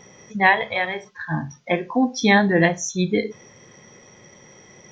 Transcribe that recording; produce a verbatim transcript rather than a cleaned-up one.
intestinale est restreinte, elle contient de l'acide